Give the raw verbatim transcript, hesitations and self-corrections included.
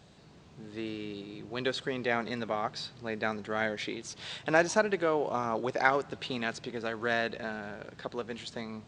the window screen down in the box, laid down the dryer sheets, and I decided to go uh, without the peanuts because I read uh, a couple of interesting